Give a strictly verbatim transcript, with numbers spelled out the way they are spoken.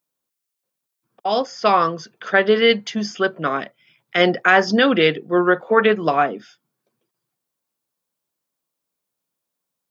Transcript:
All songs credited to Slipknot, and as noted, were recorded live.